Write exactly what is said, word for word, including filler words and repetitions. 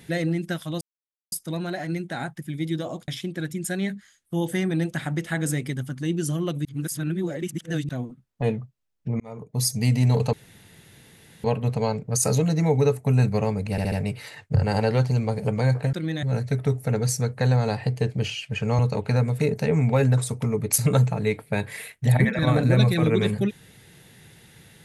لا ان انت خلاص، طالما لقى ان انت قعدت في الفيديو ده اكتر عشرين تلاتين ثانيه، هو فاهم ان انت حبيت حاجه زي كده، فتلاقيه بيظهر لك فيديو بس النبي وقال دي كده ويتابع. حلو. لما- بص، دي دي نقطة برضه طبعا، بس أظن دي موجودة في كل البرامج يعني يعني أنا أنا دلوقتي لما لما أجي أتكلم اكتر من على تيك توك، فأنا بس بتكلم على حتة، مش مش النقط أو كده، ما في تقريبا الموبايل نفسه كله بيتصنت عليك، فدي حاجة لا انا م- لا بقول لك هي مفر موجوده في منها. كل